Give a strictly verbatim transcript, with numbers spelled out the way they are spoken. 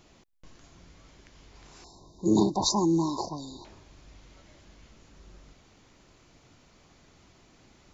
не пошла нахуй.